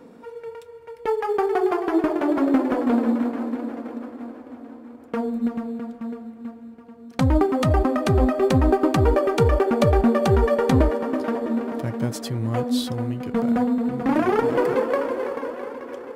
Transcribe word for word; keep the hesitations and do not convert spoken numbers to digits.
In fact, that's too much, so let me get back.